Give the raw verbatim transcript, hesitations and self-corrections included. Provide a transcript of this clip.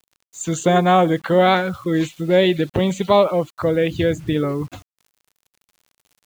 Susana Aldecoa, who is today the principal of Colegio Estilo.